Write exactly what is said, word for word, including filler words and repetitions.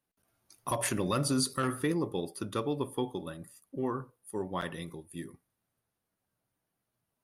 Optional lenses are available to double the focal length or for wide-angle view.